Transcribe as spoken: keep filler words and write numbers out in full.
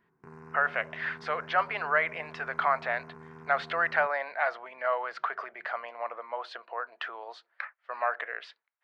Perfect. So jumping right into the content, now storytelling, as we know, is quickly becoming one of the most important tools for marketers.